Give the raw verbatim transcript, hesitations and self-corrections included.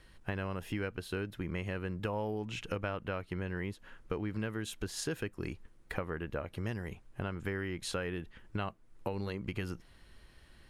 I know on a few episodes we may have indulged about documentaries, but we've never specifically covered a documentary, and I'm very excited, not only because